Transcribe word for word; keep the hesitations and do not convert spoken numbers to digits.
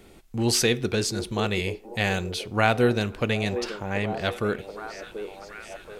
will save the business money, and rather than putting in time, effort,